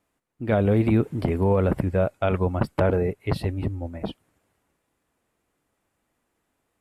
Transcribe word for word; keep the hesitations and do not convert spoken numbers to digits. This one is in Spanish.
Galerio llegó a la ciudad algo más tarde ese mismo mes.